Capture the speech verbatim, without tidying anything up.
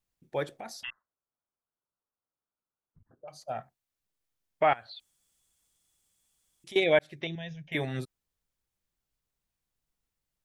Pode passar. Pode passar. Fácil. Que eu acho que tem mais o quê? Uns